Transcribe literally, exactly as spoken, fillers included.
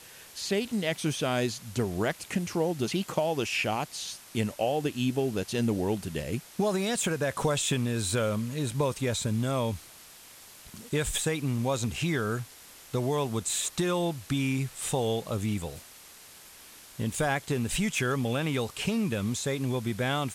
Satan exercise direct control? Does he call the shots in all the evil that's in the world today? Well, the answer to that question is um, is both yes and no. If Satan wasn't here, the world would still be full of evil. In fact, in the future millennial kingdom, Satan will be bound